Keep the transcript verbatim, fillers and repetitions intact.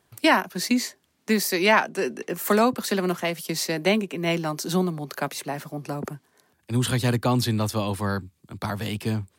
Ja, precies. Dus uh, ja, de, de, voorlopig zullen we nog eventjes, uh, denk ik, in Nederland zonder mondkapjes blijven rondlopen. En hoe schat jij de kans in dat we over een paar weken